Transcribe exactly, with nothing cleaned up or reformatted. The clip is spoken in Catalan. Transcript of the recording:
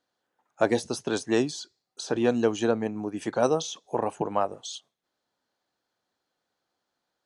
Aquestes tres lleis serien lleugerament modificades o reformades.